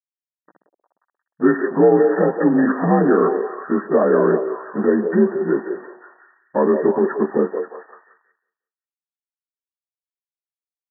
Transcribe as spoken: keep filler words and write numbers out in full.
This ghost had to be higher, this diary, and I did this. Ale to choć